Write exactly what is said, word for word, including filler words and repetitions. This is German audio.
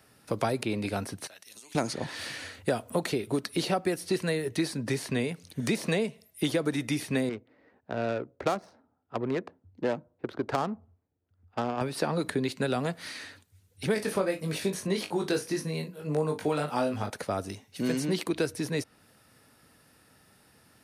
vorbeigehen die ganze Zeit. So klang's auch. Ja, okay, gut. Ich habe jetzt Disney, Disney, Disney, Disney. Ich habe die Disney äh, Plus abonniert. Ja. Ich habe es getan. Äh, habe ich es ja angekündigt, ne, lange. Ich möchte vorwegnehmen, ich finde es nicht gut, dass Disney ein Monopol an allem hat, quasi. Ich finde es mhm. nicht gut, dass Disney